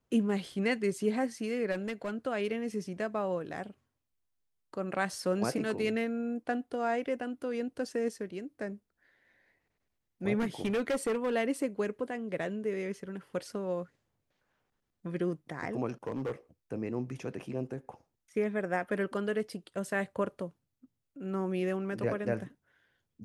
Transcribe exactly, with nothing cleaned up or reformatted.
Imagínate, si es así de grande, ¿cuánto aire necesita para volar? Con razón, si no Cuático, tienen tanto aire, tanto viento, se desorientan. Me cuático. imagino que hacer volar ese cuerpo tan grande debe ser un esfuerzo Es brutal. como el cóndor, también un bichote gigantesco. Sí, es verdad, pero el cóndor es chiqui, o sea, es corto, no mide un metro De, de, al- cuarenta.